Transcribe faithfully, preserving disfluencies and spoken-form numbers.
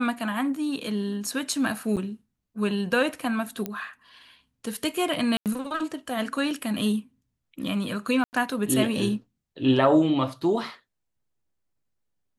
لما كان عندي السويتش مقفول والدايت كان مفتوح، تفتكر ان الفولت بتاع الكويل كان ايه؟ يعني القيمة بتاعته بتساوي ل- ايه؟ لو مفتوح